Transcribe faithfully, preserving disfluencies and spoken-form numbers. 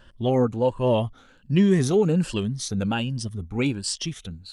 Lord Loch Awe knew his own influence in the minds of the bravest chieftains.